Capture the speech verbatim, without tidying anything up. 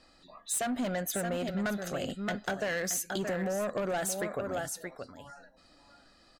Some payments were, Some made, payments monthly, were made monthly, and others, and others either more or less more frequently. Or less frequently.